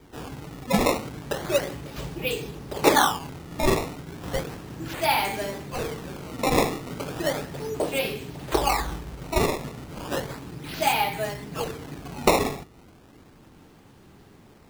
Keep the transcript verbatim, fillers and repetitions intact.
three, seven, three, seven.